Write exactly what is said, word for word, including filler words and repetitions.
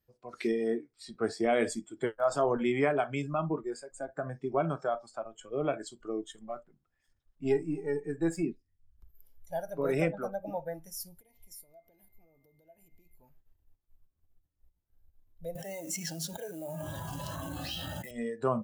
Porque, pues sí, a ver, si tú te vas a Bolivia, la misma hamburguesa exactamente igual no te va a costar ocho dólares, su producción va a... Y, y es decir, claro, te por ejemplo... Estar como veinte sucres que son apenas como dos dólares y pico. veinte, si son sucres, no. Eh, ¿Dónde?